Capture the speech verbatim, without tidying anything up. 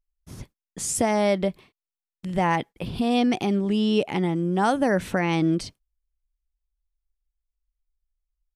said that him and Lee and another friend